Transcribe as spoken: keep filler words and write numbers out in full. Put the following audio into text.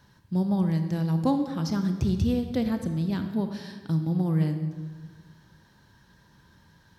某某人的老公好像很体贴，对她怎么样，或呃某某人